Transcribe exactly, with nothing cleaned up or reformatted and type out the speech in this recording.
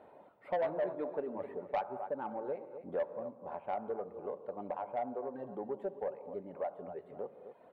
উল্লেখযোগ্য করে মশহুর পাকিস্তান আমলে যখন ভাষা আন্দোলন হলো তখন ভাষা আন্দোলনের দু বছর পরে যে নির্বাচন হয়েছিল